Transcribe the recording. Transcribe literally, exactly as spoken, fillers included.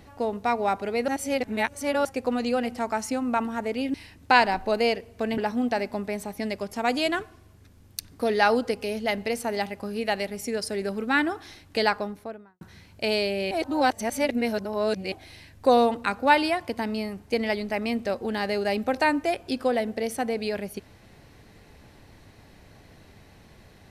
con pago a proveedores measeros, que como digo, en esta ocasión vamos a adherir para poder poner la Junta de Compensación de Costa Ballena, con la U T E, que es la empresa de la recogida de residuos sólidos urbanos, que la conforma eh, con Aqualia, que también tiene el Ayuntamiento una deuda importante, y con la empresa de biorreciclaje.